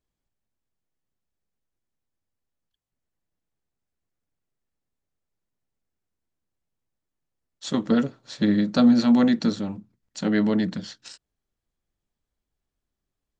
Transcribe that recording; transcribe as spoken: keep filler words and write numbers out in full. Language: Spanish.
Súper, sí, también son bonitos, son, son bien bonitos.